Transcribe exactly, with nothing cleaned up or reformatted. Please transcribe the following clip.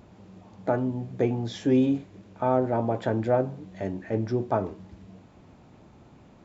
Tan Beng Swee R Ramachandran and Andrew Phang